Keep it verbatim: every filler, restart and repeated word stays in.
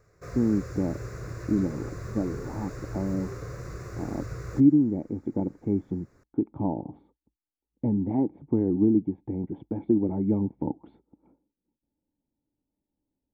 things that, you know, the lack of uh, getting that instant gratification could cause. And that's where it really gets dangerous, especially with our young folks.